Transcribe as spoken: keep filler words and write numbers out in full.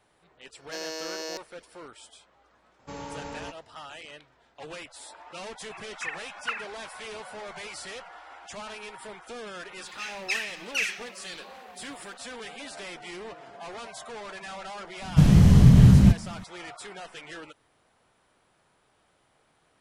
It's Red at third, Orf at first. Set that up high and awaits. The oh two pitch raked into left field for a base hit. Trotting in from third is Kyle Rand. Lewis Brinson, two for two in his debut. A run scored and now an R B I. The Sky Sox lead at two nothing here in the